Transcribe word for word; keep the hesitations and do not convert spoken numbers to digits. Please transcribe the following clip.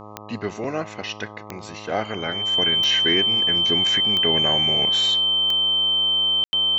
Die Bewohner versteckten sich jahrelang vor den Schweden im sumpfigen Donaumoos.